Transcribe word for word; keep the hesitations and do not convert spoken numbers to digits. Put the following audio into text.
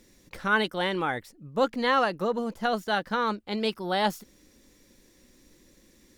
Iconic landmarks. Book now at global hotels dot com and make last